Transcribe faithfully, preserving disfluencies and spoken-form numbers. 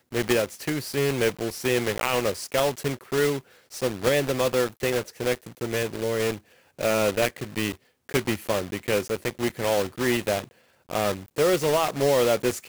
Maybe that's too soon. Maybe we'll see him in, I don't know, Skeleton Crew, some random other thing that's connected to the Mandalorian. Uh, that could be could be fun, because I think we can all agree that um, there is a lot more that this